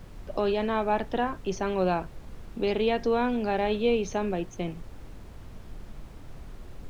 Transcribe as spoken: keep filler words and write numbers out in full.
Oihana Bartra izango da, Berriatuan garaile izan baitzen.